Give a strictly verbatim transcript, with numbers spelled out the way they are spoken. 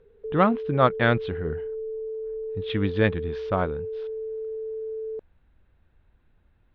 Durrance did not answer her, and she resented his silence.